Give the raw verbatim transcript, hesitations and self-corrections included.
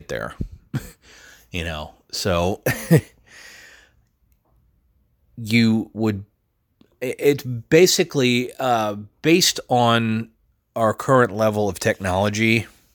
there, you know, so you would, it's basically uh, based on our current level of technology,